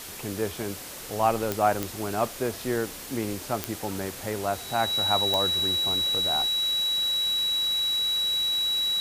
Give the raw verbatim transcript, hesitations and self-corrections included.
conditions. A lot of those items went up this year, meaning some people may pay less tax or have a large refund for that.